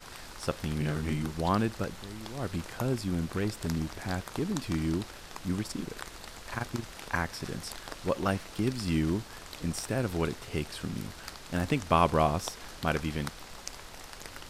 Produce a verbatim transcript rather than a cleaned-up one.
Something you never knew you wanted, but there you are. Because you embrace the new path given to you, you receive it. Happy accidents. What life gives you instead of what it takes from you. And I think Bob Ross might have even